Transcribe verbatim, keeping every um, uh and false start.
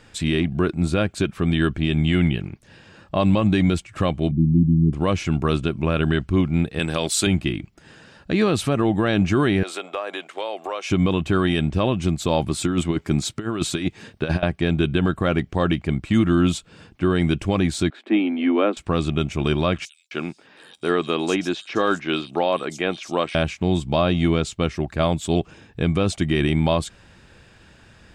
Britain's exit from the European Union. On Monday, Mister Trump will be meeting with Russian President Vladimir Putin in Helsinki. A U S federal grand jury has indicted twelve Russian military intelligence officers with conspiracy to hack into Democratic Party computers during the twenty sixteen U S presidential election. They are the latest charges brought against Russian nationals by U S Special Counsel investigating Moscow.